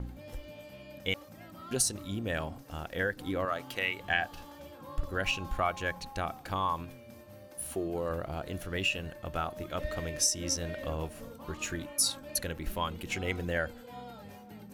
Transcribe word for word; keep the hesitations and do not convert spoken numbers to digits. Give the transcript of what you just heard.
And just an email, uh, Erik, E R I K, at progression project dot com for uh, information about the upcoming season of retreats. It's going to be fun. Get your name in there.